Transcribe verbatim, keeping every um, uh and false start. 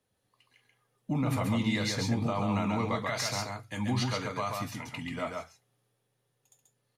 Una familia se muda a una nueva casa en busca de paz y tranquilidad.